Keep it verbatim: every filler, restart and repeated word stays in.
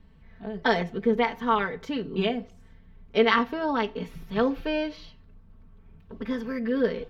us. us because that's hard too. Yes. And I feel like it's selfish because we're good.